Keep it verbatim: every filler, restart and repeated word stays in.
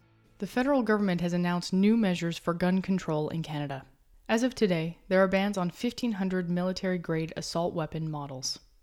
The federal government has announced new measures for gun control in Canada. As of today, there are bans on fifteen hundred military-grade assault weapon models.